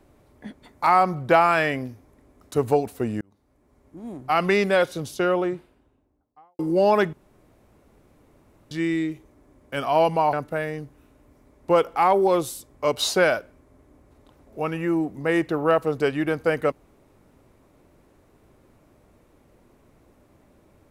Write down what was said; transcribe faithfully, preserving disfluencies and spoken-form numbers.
I'm dying to vote for you. Mm. I mean that sincerely. I want to in all my campaign, but I was upset when you made the reference that you didn't think of